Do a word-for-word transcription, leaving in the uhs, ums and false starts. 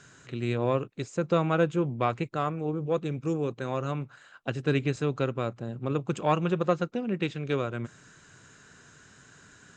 के लिए, और इससे तो हमारा जो बाकी काम है वो भी बहुत इंप्रूव होते हैं और हम अच्छे तरीके से वो कर पाते हैं। मतलब कुछ और मुझे बता सकते हैं मेडिटेशन के बारे में?